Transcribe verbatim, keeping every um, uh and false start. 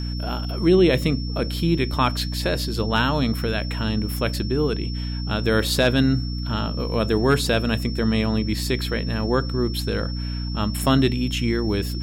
Uh, really, I think a key to clock success is allowing for that kind of flexibility. Uh, there are seven, uh, or there were seven, I think there may only be six right now, work groups that are um, funded each year with